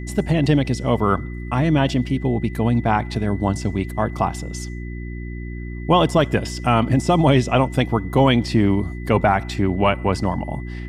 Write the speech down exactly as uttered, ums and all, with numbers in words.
Once the pandemic is over, I imagine people will be going back to their once-a-week art classes. Well, it's like this. Um, in some ways, I don't think we're going to go back to what was normal.